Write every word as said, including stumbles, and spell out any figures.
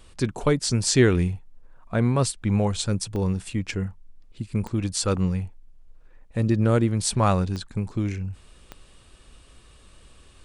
Did quite sincerely. I must be more sensible in the future, he concluded suddenly, and did not even smile at his conclusion.